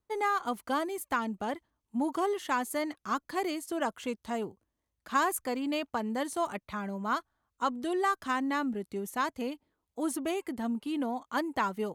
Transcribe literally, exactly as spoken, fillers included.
ના અફઘાનિસ્તાન પર મુઘલ શાસન આખરે સુરક્ષિત થયું, ખાસ કરીને પંદરસો અઠ્ઠાણુંમાં અબ્દુલ્લા ખાનના મૃત્યુ સાથે ઉઝબેક ધમકીનો અંત આવ્યો.